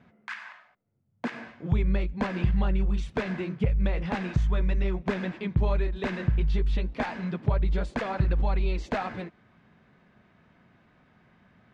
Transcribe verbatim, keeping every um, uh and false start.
We make money, money we spending. Get mad honey, swimming in women. Imported linen, Egyptian cotton. The party just started, the party ain't stopping.